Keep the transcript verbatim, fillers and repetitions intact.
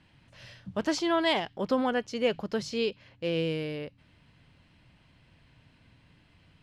私のねお友達で今年、えー